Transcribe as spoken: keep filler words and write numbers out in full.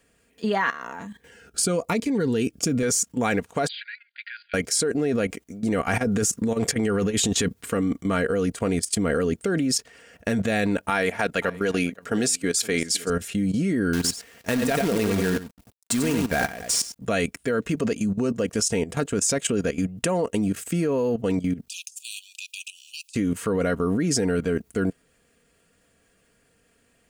Yeah. So I can relate to this line of questioning because, like, certainly, like, you know, I had this long tenure relationship from my early twenties to my early thirties. And then I had like a really promiscuous phase for a few years. And definitely when you're doing that, like, there are people that you would like to stay in touch with sexually that you don't, and you feel when you to for whatever reason, or they're they're